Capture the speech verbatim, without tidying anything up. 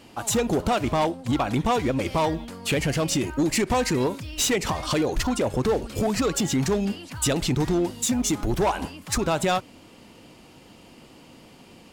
坚果大礼包一百零八元每包，全场商品五至八折，现场还有抽奖活动火热进行中，奖品多多，惊喜不断，祝大家